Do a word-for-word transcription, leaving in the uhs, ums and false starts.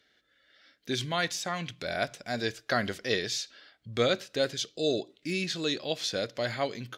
This might sound bad, and it kind of is, but that is all easily offset by how incredibly